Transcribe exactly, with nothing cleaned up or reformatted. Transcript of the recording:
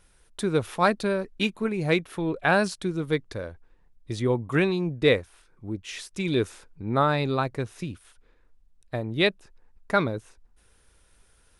To the fighter, equally hateful as to the victor, is your grinning death, which stealeth nigh like a thief, and yet cometh